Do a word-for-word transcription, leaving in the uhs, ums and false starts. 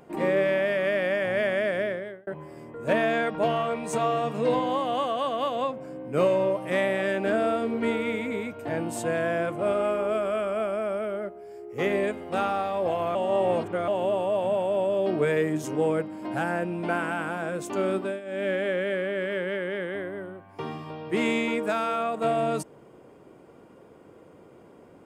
care. Their bonds of love no enemy can sever. If thou art always Lord and Master there, be thou the